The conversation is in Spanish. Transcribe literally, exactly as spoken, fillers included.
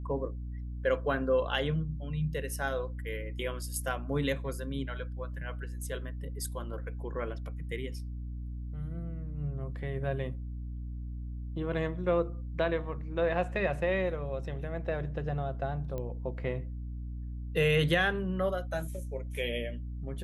cobro. Pero cuando hay un, un interesado que, digamos, está muy lejos de mí y no le puedo entregar presencialmente, es cuando recurro a las paqueterías. Mm, ok, dale. Y por ejemplo, dale, ¿lo dejaste de hacer o simplemente ahorita ya no da tanto o qué? Eh, ya no da tanto porque muchas